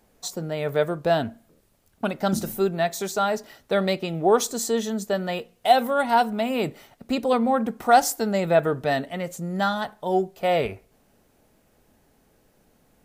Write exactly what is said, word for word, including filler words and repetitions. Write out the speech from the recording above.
than they have ever been. When it comes to food and exercise, they're making worse decisions than they ever have made. People are more depressed than they've ever been, and it's not okay.